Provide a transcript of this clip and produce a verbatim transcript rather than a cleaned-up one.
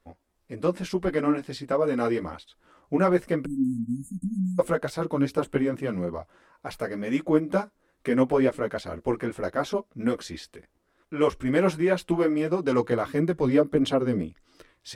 Entonces supe que no necesitaba de nadie más. Una vez que empecé a fracasar con esta experiencia nueva, hasta que me di cuenta que no podía fracasar, porque el fracaso no existe. Los primeros días tuve miedo de lo que la gente podía pensar de mí.